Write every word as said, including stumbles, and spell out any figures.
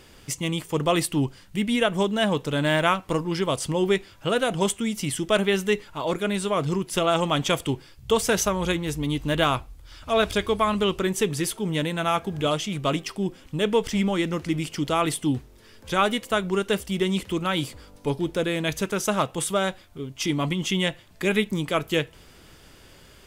Sněných fotbalistů, vybírat vhodného trenéra, prodlužovat smlouvy, hledat hostující superhvězdy a organizovat hru celého manšaftu. To se samozřejmě změnit nedá. Ale překopán byl princip zisku měny na nákup dalších balíčků nebo přímo jednotlivých čutálistů. Řádit tak budete v týdenních turnajích, pokud tedy nechcete sahat po své, či maminčině, kreditní kartě.